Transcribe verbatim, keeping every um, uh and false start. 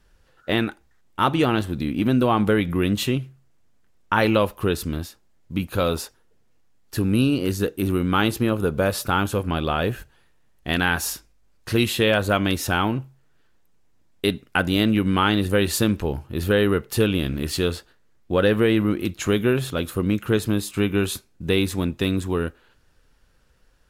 And I'll be honest with you, even though I'm very Grinchy, I love Christmas because to me is it reminds me of the best times of my life. And as cliche as that may sound, it at the end your mind is very simple. It's very reptilian. It's just whatever it, it triggers. Like for me, Christmas triggers days when things were